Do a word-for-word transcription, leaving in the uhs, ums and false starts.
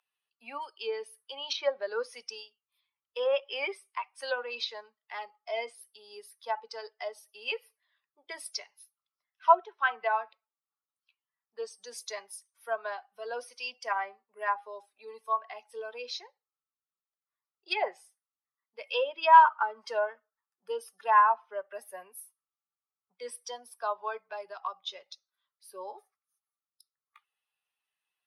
U is initial velocity, A is acceleration, and S is, capital S is distance. How to find out this distance from a velocity time graph of uniform acceleration? Yes, the area under this graph represents distance covered by the object. So,